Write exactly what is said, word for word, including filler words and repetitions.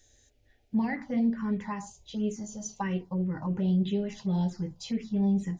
Mark then contrasts Jesus' fight over obeying Jewish laws with two healings of